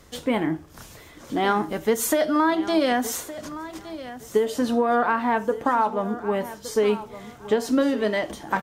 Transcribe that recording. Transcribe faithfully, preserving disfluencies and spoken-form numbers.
spinner. Now, if it's sitting like this, this is where I have the problem with, see, just moving it. I